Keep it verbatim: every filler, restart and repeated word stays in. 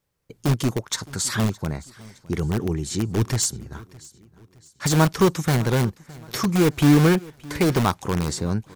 인기곡 차트 상위권에 이름을 올리지 못했습니다. 하지만 트로트 팬들은 특유의 비음을 트레이드마크로 내세운